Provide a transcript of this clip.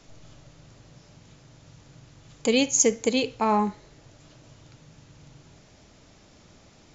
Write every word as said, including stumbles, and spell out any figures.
тридцать три а